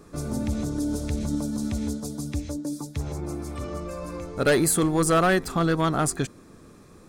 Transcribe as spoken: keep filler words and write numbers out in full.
رئیس الوزرای طالبان از